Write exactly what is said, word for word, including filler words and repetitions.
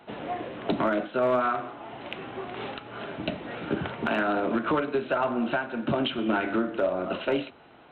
Alright, so uh, I uh, recorded this album, Phantom Punch, with my group, uh, The Face.